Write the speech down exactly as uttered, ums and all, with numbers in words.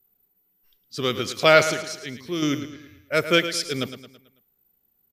Some of his classics include Ethics in the